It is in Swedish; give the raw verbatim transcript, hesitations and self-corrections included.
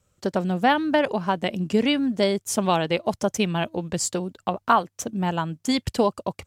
av november och hade en grym dejt som varade i åtta timmar och bestod av allt mellan deep talk och